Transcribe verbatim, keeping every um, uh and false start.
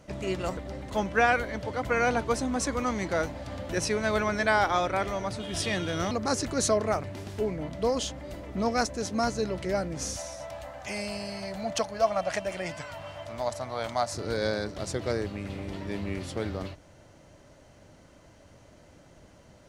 Comprar, en pocas palabras, las cosas más económicas y así de una igual manera ahorrar lo más suficiente, ¿no? Lo básico es ahorrar, uno. Dos, no gastes más de lo que ganes. Y mucho cuidado con la tarjeta de crédito. No gastando de más eh, acerca de mi, de mi sueldo, ¿no?